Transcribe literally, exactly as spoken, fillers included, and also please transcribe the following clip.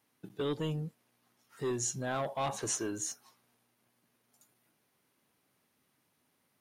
The building is now offices.